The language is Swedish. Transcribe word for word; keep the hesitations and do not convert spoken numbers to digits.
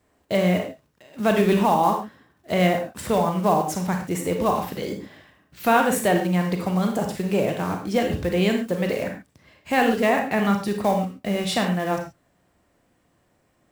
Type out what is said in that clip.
eh, vad du vill ha eh, från vad som faktiskt är bra för dig. Föreställningen, det kommer inte att fungera, hjälper dig inte med det. Hellre än att du kom, eh, känner att